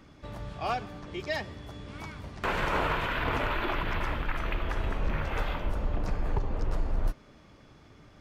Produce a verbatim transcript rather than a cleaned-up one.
और ठीक है?